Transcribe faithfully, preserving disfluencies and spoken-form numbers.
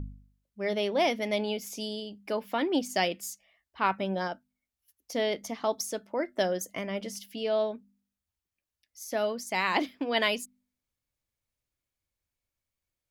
where they live. And then you see GoFundMe sites popping up to, to help support those. And I just feel so sad when I